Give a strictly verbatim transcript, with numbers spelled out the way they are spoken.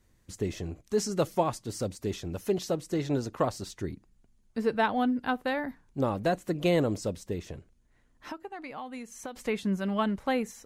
station. This is the Foster substation. The Finch substation is across the street. Is it that one out there? No, that's the Ganem substation. How can there be all these substations in one place